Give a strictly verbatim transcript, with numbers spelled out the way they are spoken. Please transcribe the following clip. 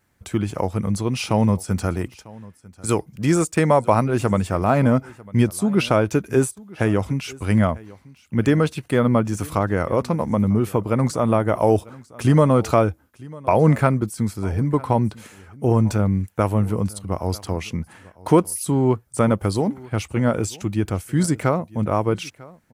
natürlich auch in unseren Shownotes hinterlegt. So, dieses Thema behandle ich aber nicht alleine. Mir zugeschaltet ist Herr Jochen Springer. Mit dem möchte ich gerne mal diese Frage erörtern, ob man eine Müllverbrennungsanlage auch klimaneutral bauen kann bzw. hinbekommt. Und ähm, da wollen wir uns drüber austauschen. Kurz zu seiner Person. Herr Springer ist studierter Physiker und arbeitet